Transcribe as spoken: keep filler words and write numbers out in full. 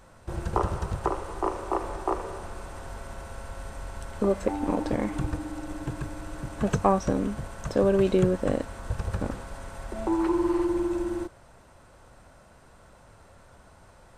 It looks like an altar. That's awesome. So what do we do with it? Oh.